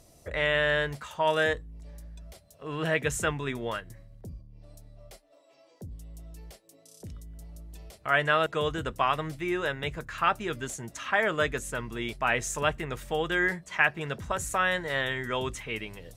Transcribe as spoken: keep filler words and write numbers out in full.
and call it leg assembly one. Alright, now let's go to the bottom view and make a copy of this entire leg assembly by selecting the folder, tapping the plus sign, and rotating it.